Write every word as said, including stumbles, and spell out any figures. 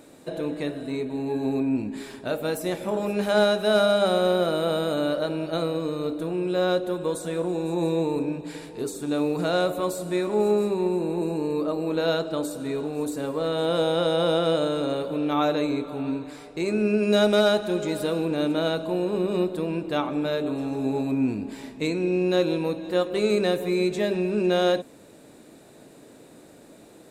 تكذبون أفسحر هذا أم أنتم لا تبصرون اصلوها فاصبروا أو لا تصبروا سواء عليكم إنما تجزون ما كنتم تعملون إن المتقين في جنات